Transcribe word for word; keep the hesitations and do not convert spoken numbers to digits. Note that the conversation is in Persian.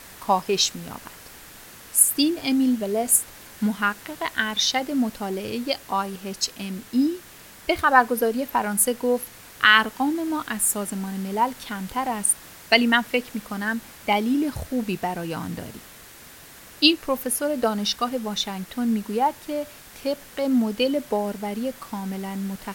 کاهش می‌یابد. استین امیل ولست، محقق ارشد مطالعه آی اچ ام ای، به خبرگزاری فرانسه گفت ارقام ما از سازمان ملل کمتر است، ولی من فکر می‌کنم دلیل خوبی برای آن داریم. این پروفسور دانشگاه واشنگتن میگوید که طبق مدل باروری کاملا